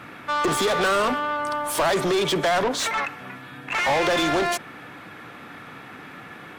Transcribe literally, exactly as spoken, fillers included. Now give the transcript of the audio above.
In Vietnam, five major battles, all that he went through.